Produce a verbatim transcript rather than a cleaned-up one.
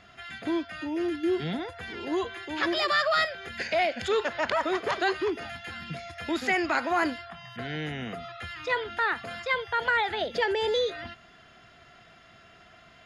থাকলে ভগবান এ চুপ हुसैन भगवान चंपा चंपा मालवे चमेली